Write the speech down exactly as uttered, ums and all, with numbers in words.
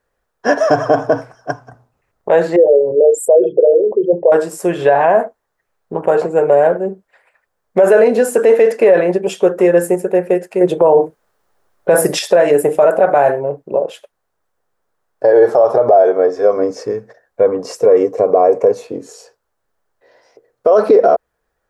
Imagina, lençóis brancos, não pode sujar, não pode fazer nada. Mas além disso, você tem feito o quê? Além de ir pro escoteiro, assim, você tem feito o quê de bom? Pra se distrair, assim, fora trabalho, né? Lógico. É, eu ia falar trabalho, mas realmente, pra me distrair, trabalho tá difícil. Fala que